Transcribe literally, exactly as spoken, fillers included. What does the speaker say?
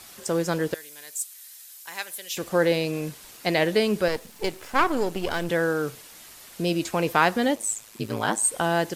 It's always under thirty minutes. I haven't finished recording and editing, but it probably will be under maybe twenty-five minutes, even less, uh,